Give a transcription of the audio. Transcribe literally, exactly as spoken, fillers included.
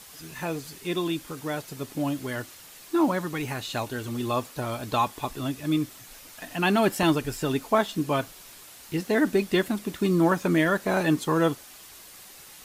has Italy progressed to the point where, no, everybody has shelters and we love to adopt puppies? Like, I mean, and I know it sounds like a silly question, but is there a big difference between North America and sort of